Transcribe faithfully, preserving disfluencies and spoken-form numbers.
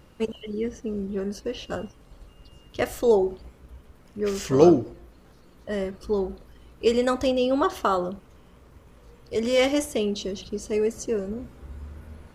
Entraria assim, de olhos fechados. Que é Flow. Já ouviu falar? Flow? É, Flow. Ele não tem nenhuma fala. Ele é recente, acho que saiu esse ano.